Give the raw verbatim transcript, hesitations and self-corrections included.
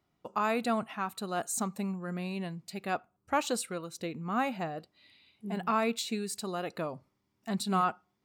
I don't have to let something remain and take up precious real estate in my head, mm-hmm. and I choose to let it go and to not